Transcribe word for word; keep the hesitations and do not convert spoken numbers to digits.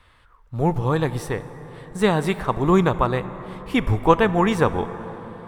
মোৰ ভয় লাগিছে যে আজি খাবলৈ নাপালে সি ভোকতে মৰি যাব।